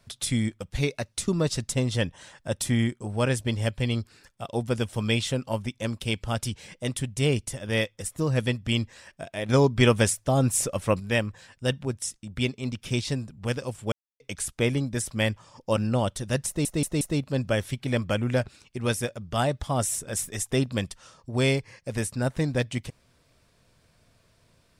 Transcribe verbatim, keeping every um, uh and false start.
to pay uh, too much attention uh, to what has been happening uh, over the formation of the M K party. And to date, there still haven't been uh, a little bit of a stance from them that would be an indication whether of whether expelling this man or not. That state, state, state statement by Fikile Mbalula, it was a, a bypass a, a statement where there's nothing that you can